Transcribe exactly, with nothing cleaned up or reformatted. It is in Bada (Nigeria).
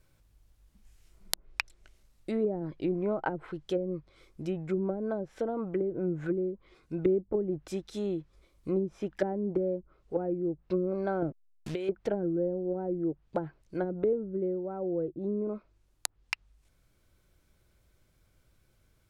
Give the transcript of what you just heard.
Union Africaine di juma na sranblae nvle be politiki ni sika ndɛ wayokun na be tranluɛ wayokpa na be vle wawɛ inyro.